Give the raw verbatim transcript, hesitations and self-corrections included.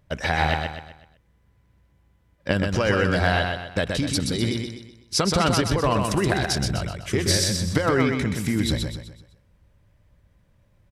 a hat, and the player in the hat that keeps him. He, sometimes they put on three hats in a night. It's very confusing.